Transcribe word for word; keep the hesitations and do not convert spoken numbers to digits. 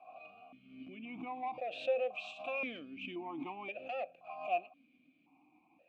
When you go up a set of stairs, you are going up and